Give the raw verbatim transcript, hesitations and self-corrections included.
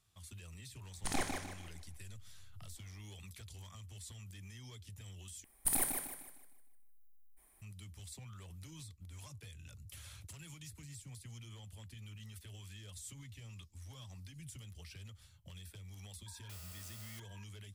Ce dernier sur l'ensemble de l'Aquitaine. À ce jour, quatre-vingt-un pour cent des néo-aquitains ont reçu deux pour cent de leur dose de rappel. Prenez vos dispositions si vous devez emprunter une ligne ferroviaire ce week-end, voire en début de semaine prochaine. En effet, un mouvement social des aiguilleurs en Nouvelle-Aquitaine